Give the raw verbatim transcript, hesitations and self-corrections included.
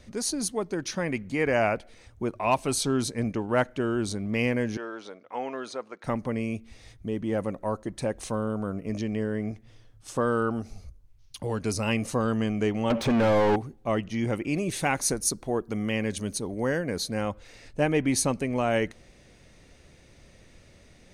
This is what they're trying to get at with officers and directors and managers and owners of the company. Maybe you have an architect firm or an engineering firm or design firm, and they want to know, are, do you have any facts that support the management's awareness? Now, that may be something like,